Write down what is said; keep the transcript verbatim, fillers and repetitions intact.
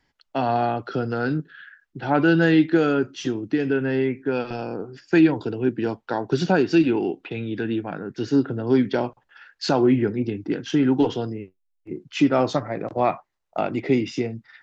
啊、可能他的那一个酒店的那一个费用可能会比较高，可是它也是有便宜的地方的，只是可能会比较稍微远一点点。所以如果说你你去到上海的话，啊、你可以先